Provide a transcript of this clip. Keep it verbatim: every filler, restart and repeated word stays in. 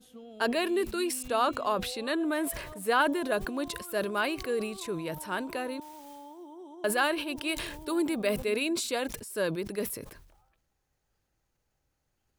اگر نہٕ تُہۍ سٹاک آپشنن منٛز زیادٕ رقمٕچ سرمایہِ کٲری چھِو یژھان کٔرٕنۍ، بازار ہیٚکہِ تُہنٛدِ بہترین شرط ثٲبت گٔژھتھ۔